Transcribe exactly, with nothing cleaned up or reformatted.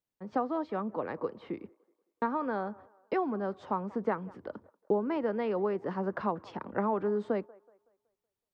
小时候喜欢滚来滚去，然后呢，因为我们的床是这样子的，我妹的那个位置它是靠墙，然后我就是睡